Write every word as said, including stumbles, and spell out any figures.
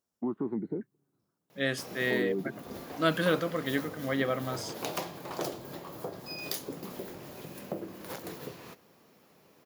¿Gustos empezar? Este, bueno, no, empieza tú porque yo creo que me voy a llevar más.